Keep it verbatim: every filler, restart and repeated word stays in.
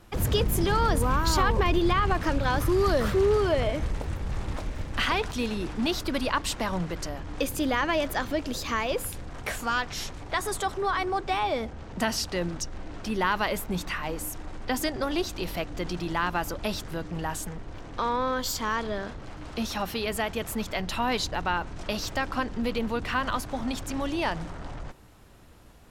Jetzt geht's los. Wow. Schaut mal, die Lava kommt raus. Cool. Cool. Halt, Lilly, nicht über die Absperrung, bitte. Ist die Lava jetzt auch wirklich heiß? Quatsch, das ist doch nur ein Modell. Das stimmt. Die Lava ist nicht heiß. Das sind nur Lichteffekte, die die Lava so echt wirken lassen. Oh, schade. Ich hoffe, ihr seid jetzt nicht enttäuscht, aber echter konnten wir den Vulkanausbruch nicht simulieren.